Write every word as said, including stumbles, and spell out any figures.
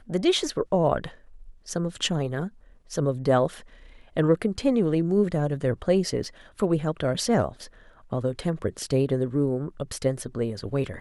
The dishes were odd, some of China, some of Delft, and were continually moved out of their places, for we helped ourselves, although Temperance stayed in the room ostensibly as a waiter.